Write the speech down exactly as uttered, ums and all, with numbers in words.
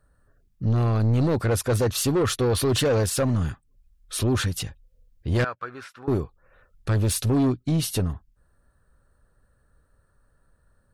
но не мог рассказать всего, что случалось со мною. Слушайте, я повествую, повествую истину».